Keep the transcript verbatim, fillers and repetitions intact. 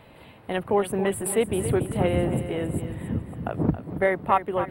And of course, in Mississippi, sweet potatoes is a very popular